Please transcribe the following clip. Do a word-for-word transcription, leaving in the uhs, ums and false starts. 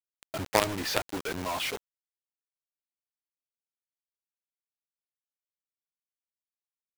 and finally settled in Marshall.